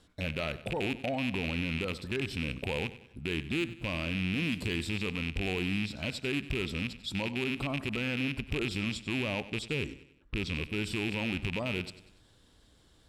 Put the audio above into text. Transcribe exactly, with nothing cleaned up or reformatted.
And I quote, ongoing investigation, end quote, they did find many cases of employees at state prisons smuggling contraband into prisons throughout the state. Prison officials only provided